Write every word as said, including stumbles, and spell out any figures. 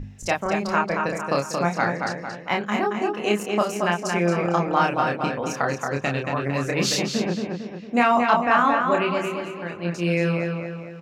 It's definitely a topic that's close to my heart. And I don't think it's close enough to a lot of other people's hearts within an organization. Now, about what it is we currently do,